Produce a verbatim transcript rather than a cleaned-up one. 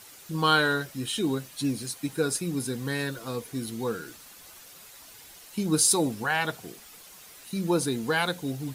admire Yeshua, Jesus, because he was a man of his word. He was so radical. He was a radical who